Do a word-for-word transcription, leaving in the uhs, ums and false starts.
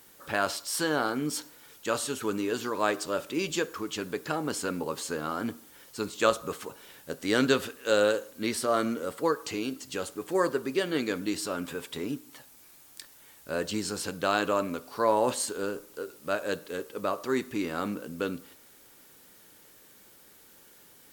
past sins, just as when the Israelites left Egypt, which had become a symbol of sin, since just before, at the end of uh, Nisan fourteenth, just before the beginning of Nisan fifteenth, uh, Jesus had died on the cross uh, at, at about three p.m. and been